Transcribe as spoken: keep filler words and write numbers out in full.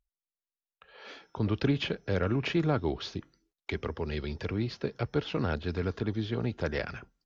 Conduttrice era Lucilla Agosti, che proponeva interviste a personaggi della televisione italiana.